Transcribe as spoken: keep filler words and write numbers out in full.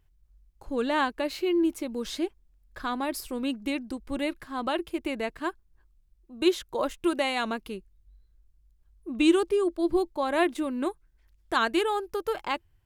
খোলা আকাশের নীচে বসে খামার শ্রমিকদের দুপুরের খাবার খেতে দেখা বেশ কষ্ট দেয় আমাকে। বিরতি উপভোগ করার জন্য তাঁদের অন্তত এক